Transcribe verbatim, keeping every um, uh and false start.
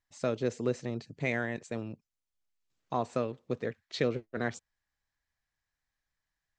So just listening to parents and also what their children are